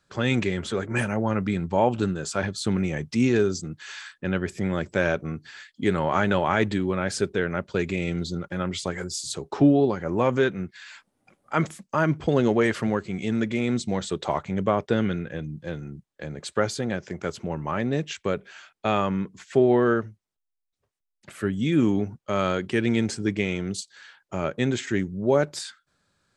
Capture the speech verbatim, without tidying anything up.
playing games. They're like, man, I want to be involved in this. I have so many ideas and and everything like that. And, you know, I know I do when I sit there and I play games, and, and I'm just like, this is so cool. Like, I love it. And I'm I'm pulling away from working in the games, more so talking about them and and and and expressing. I think that's more my niche. But um, for for you, uh, getting into the games uh, industry, what